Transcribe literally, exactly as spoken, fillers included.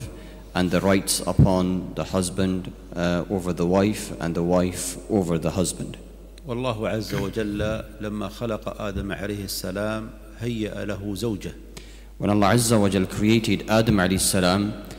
and the rights upon the husband uh, over the wife and the wife over the husband. والله عز وجل لما خلق آدم عليه السلام هيأ له زوجة. When Allah Azza wa Jal created Adam alayhi salam,